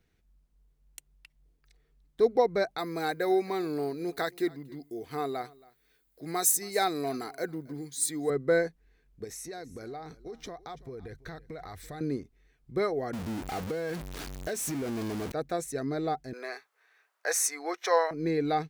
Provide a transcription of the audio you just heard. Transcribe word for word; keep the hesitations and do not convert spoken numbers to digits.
Togbɔ be ame aɖewo melɔ̃ nukakɛɖuɖu o hã la, Kumasi ya lɔ̃na eɖuɖu si wɔe be gbe sia gbe la wotsɔ apel ɖeka kple afã nɛ be wòaɖu abe esi le nɔnɔmetata sia me la ene. Esi wotsɔ nɛ la,